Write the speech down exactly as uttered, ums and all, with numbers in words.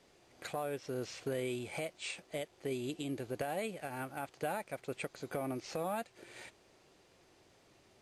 closes the hatch at the end of the day, um, after dark, after the chooks have gone inside.